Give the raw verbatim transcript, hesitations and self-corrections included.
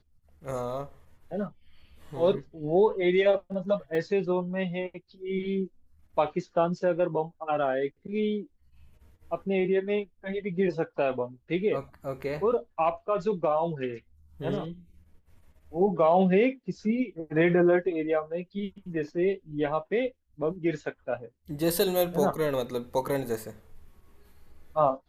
हाँ। है ना। और हम्म। वो एरिया मतलब ऐसे जोन में है कि पाकिस्तान से अगर बम आ रहा है कि अपने एरिया में कहीं भी गिर सकता है बम, ठीक है। Okay- okay. और आपका जो गांव है है ना, हम्म। वो गांव है किसी रेड अलर्ट एरिया में कि जैसे यहाँ पे बम गिर सकता है जैसलमेर है ना। पोखरण, मतलब पोखरण जैसे। हाँ,